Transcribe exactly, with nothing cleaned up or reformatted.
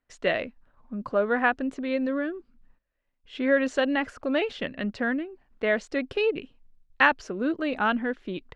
Next day, when Clover happened to be in the room, she heard a sudden exclamation, and turning, there stood Katy, absolutely on her feet.